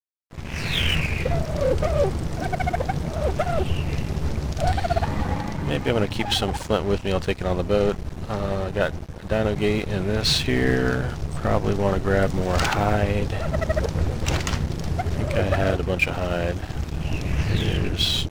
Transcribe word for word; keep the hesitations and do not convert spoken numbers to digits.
Maybe I'm going to keep some flint with me. I'll take it on the boat. Uh, I got a dino gate in this here. Probably want to grab more hide. I think I had a bunch of hide. There's